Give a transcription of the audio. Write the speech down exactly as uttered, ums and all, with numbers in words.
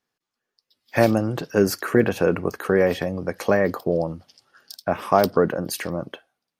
Hammond is credited with creating the claghorn, a hybrid instrument.